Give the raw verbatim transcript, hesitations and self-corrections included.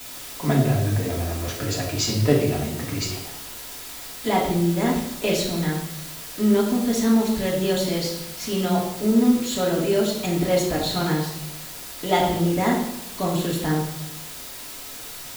Comentando que Dios lo expresa aquí sintéticamente, Cristina. La Trinidad es una. No confesamos tres dioses, sino un solo Dios en tres personas. La Trinidad consustancia.